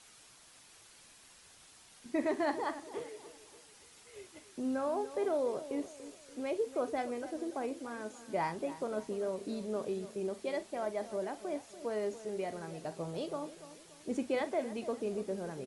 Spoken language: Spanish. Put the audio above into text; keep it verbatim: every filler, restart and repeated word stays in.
No, pero es México, o sea, al menos es un país más grande y conocido. Y no, y si no quieres que vaya sola, pues puedes enviar una amiga conmigo. Ni siquiera te digo que invites a una amiga.